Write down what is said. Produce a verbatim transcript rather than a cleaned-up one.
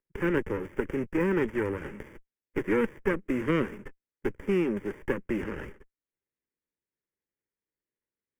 chemicals that can damage your lens. If you're a step behind, the team's a step behind.